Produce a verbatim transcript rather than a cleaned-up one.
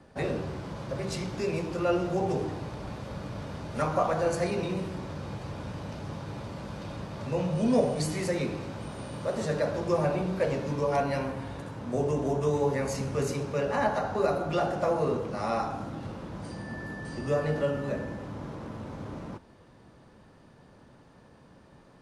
Ada. Tapi cerita ni terlalu bodoh. Nampak macam saya ni membunuh isteri saya. Lepas tu saya cakap tuduhan ni bukannya tuduhan yang bodoh-bodoh, yang simple-simple. Ah, tak apa, aku gelak ketawa. Tak. Tuduhan ni terlalu berat.